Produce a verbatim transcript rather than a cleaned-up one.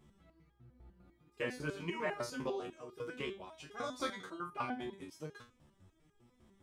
Okay, so there's a new mana symbol in Oath of the Gatewatcher. That looks like a curved diamond. It's the